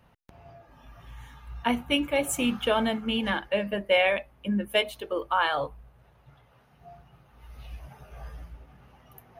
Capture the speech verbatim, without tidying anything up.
I think I see John and Mina over there in the vegetable aisle.